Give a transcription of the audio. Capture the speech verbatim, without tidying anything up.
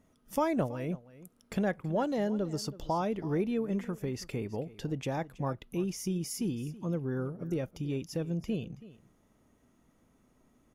Finally, connect one end of the supplied radio interface cable to the jack marked A C C on the rear of the F T eight seventeen.